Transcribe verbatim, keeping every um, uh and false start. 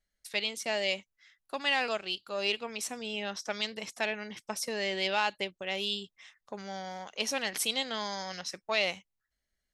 experiencia de comer algo rico, ir con mis amigos, también de estar en un espacio de debate por ahí, como eso en el cine no, no se puede.